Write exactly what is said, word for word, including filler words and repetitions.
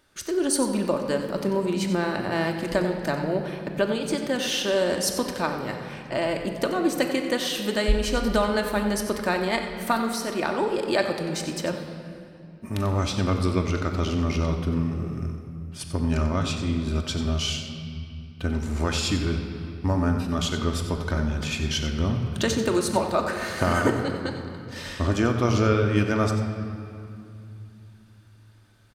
Oprócz tego, że są billboardy, o tym mówiliśmy kilka minut temu, planujecie też spotkanie. I to ma być takie też, wydaje mi się, oddolne, fajne spotkanie fanów serialu. Jak o tym myślicie? No właśnie, bardzo dobrze, Katarzyno, że o tym wspomniałaś i zaczynasz ten właściwy moment naszego spotkania dzisiejszego. Wcześniej to był small talk. Tak. Chodzi o to, że jedenastego